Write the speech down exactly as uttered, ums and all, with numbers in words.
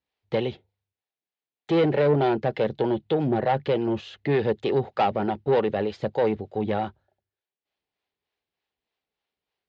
Teli. Tien reunaan takertunut tumma rakennus kyyhötti uhkaavana puolivälissä koivukujaa.